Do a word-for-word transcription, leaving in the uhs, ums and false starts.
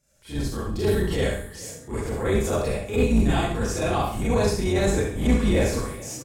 Just from different carriers, with the rates up to eighty-nine percent off U S P S and U P S rates.